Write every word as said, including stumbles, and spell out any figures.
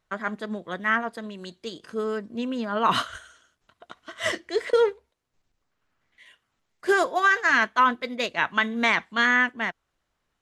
เราทำจมูกแล้วหน้าเราจะมีมิติขึ้นนี่มีแล้วเหรอก็คือ คืออ้วนอ่ะตอนเป็นเด็กอ่ะมันแมบมากแมบ